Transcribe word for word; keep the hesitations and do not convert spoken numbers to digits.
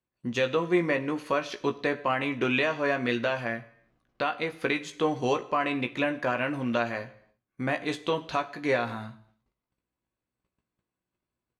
ਜਦੋਂ ਵੀ ਮੈਨੂੰ ਫਰਸ਼ ਉੱਤੇ ਪਾਣੀ ਡੁੱਲਿਆ ਹੋਇਆ ਮਿਲਦਾ ਹੈ, ਤਾਂ ਇਹ ਫਰਿੱਜ ਤੋਂ ਹੋਰ ਪਾਣੀ ਨਿਕਲਣ ਕਾਰਨ ਹੁੰਦਾ ਹੈ। ਮੈਂ ਇਸ ਤੋਂ ਥੱਕ ਗਿਆ ਹਾਂ।